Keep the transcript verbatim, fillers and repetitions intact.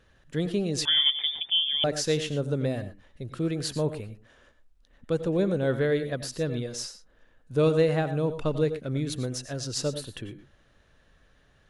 Drinking is relaxation of the men, including smoking, but the women are very abstemious, though they have no public amusements as a substitute.